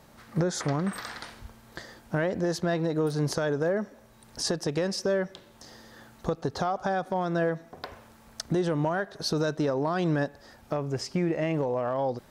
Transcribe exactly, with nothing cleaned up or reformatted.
this one. All right, this magnet goes inside of there, sits against there. Put the top half on there. These are marked so that the alignment of the skewed angle are all